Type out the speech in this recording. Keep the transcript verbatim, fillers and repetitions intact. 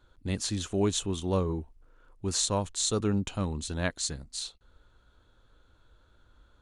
Nancy's voice was low, with soft Southern tones and accents.